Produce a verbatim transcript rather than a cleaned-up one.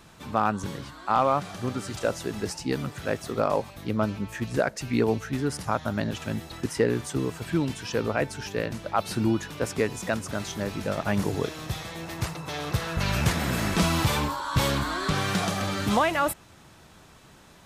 wahnsinnig. Aber lohnt es sich da zu investieren und vielleicht sogar auch jemanden für diese Aktivierung, für dieses Partnermanagement speziell zur Verfügung zu stellen, bereitzustellen. Absolut, das Geld ist ganz, ganz schnell wieder reingeholt. Moin aus